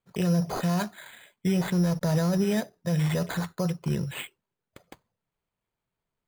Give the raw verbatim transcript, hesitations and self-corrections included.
i l'atzar i és una paròdia dels jocs esportius.